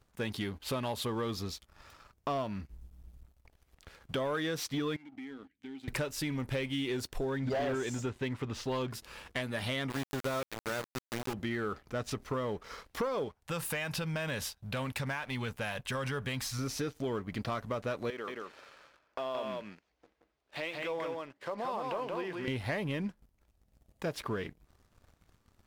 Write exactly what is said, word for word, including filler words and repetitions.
Thank you. Sun also roses. Um, Daria stealing the beer. There's a cutscene when Peggy is pouring the yes. beer into the thing for the slugs, and the hand reaches out and grabs the beer. That's a pro. Pro, the Phantom Menace. Don't come at me with that. Jar Jar Binks is a Sith Lord. We can talk about that later. later. Um, um Hank, Hank going, going, come, come on, on, don't, don't leave me. me hanging. That's great.